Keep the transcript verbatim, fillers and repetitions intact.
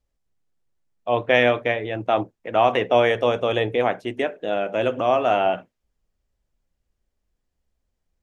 Ok, ok, yên tâm, cái đó thì tôi tôi tôi lên kế hoạch chi tiết, ờ, tới lúc đó là